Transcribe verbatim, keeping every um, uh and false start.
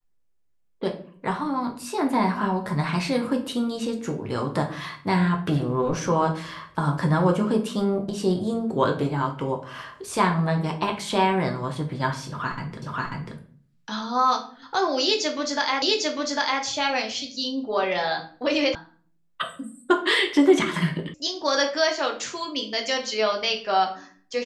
对，然后现在的话，我可能还是会听一些主流的，那比如说，呃，可能我就会听一些英国的比较多，像那个 Ed Sheeran，我是比较喜欢的，喜欢的。哦哦，我一直不知道 Ed，一直不知道 Ed Sheeran 是英国人，我以为真的假的？英国的歌手出名的就只有那个。